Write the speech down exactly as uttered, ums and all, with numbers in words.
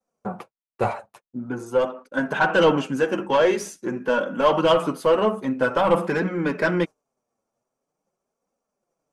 تحت. بالظبط، انت حتى لو مش مذاكر كويس، انت لو بتعرف تتصرف انت هتعرف تلم كم